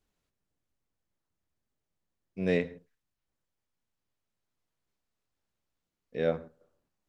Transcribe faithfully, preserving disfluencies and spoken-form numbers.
Nee, ja.